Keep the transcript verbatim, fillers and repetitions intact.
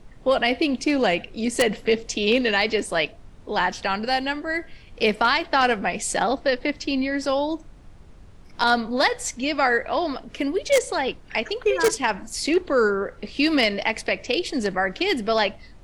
Well, and I think too, like you said fifteen, and I just like latched onto that number. If I thought of myself at fifteen years old, um, let's give our, oh, can we just like, I think we just have superhuman expectations of our kids, but like,